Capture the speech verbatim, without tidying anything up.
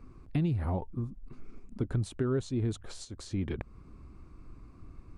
Anyhow, the conspiracy has succeeded.